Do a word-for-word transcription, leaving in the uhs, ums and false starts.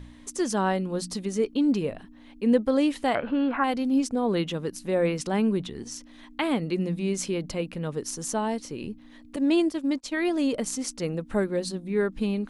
His design was to visit India, in the belief that he had in his knowledge of its various languages, and in the views he had taken of its society, the means of materially assisting the progress of European